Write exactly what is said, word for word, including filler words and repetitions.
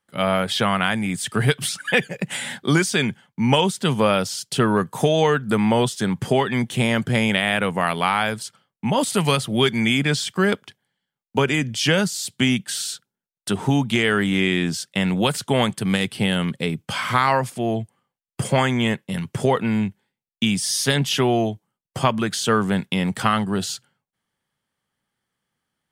uh, Sean, I need scripts. Listen, most of us, to record the most important campaign ad of our lives, most of us wouldn't need a script, but it just speaks to who Gary is and what's going to make him a powerful, poignant, important, essential public servant in Congress.